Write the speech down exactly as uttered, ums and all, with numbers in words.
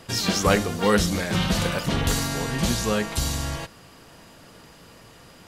It's just like the worst man to ever work for. He's just like,